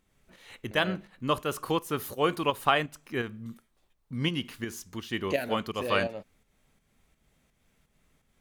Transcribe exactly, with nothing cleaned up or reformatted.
Dann noch das kurze Freund oder Feind äh, Mini-Quiz, Bushido. Gerne, Freund oder Feind. Gerne.